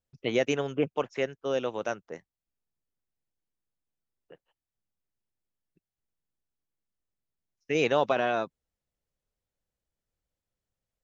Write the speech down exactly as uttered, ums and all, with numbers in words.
que ya tiene un diez por ciento de los votantes. Sí, no, para,